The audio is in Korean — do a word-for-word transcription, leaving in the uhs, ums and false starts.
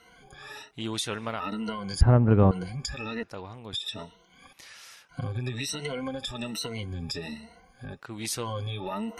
이 옷이 얼마나 아름다운지 사람들 가운데 행차를 하겠다고 한 것이죠. 어, 근데 위선이 얼마나 전염성이 있는지, 그 위선이 왕